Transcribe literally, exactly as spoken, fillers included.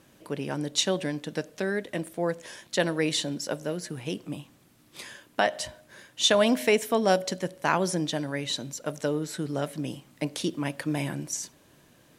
equity on the children to the third and fourth generations of those who hate me, but showing faithful love to the thousand generations of those who love me and keep my commands.